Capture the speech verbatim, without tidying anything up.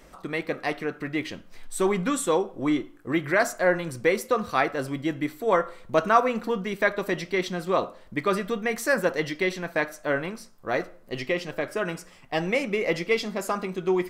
to make an accurate prediction. So we do so, we regress earnings based on height as we did before, but now we include the effect of education as well, because it would make sense that education affects earnings, right? Education affects earnings, and maybe education has something to do with